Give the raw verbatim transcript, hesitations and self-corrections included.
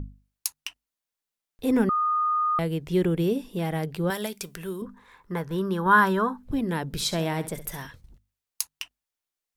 Ĩno nĩ ya gĩthiũrũrĩ ya rangi wa light blue na thĩinĩ wayo kwĩna mbica ya njata.